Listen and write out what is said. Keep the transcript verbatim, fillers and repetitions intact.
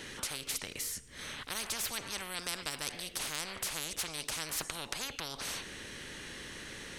teach this. And I just want you to remember that you can teach and you can support people